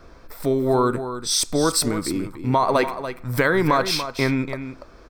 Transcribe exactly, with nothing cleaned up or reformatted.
forward sports movie, mo- like like very much in